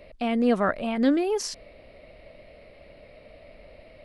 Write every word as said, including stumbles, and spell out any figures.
any of our enemies.